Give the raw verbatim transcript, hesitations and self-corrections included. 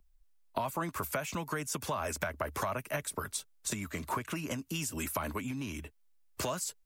Offering professional-grade supplies backed by product experts so you can quickly and easily find what you need. Plus,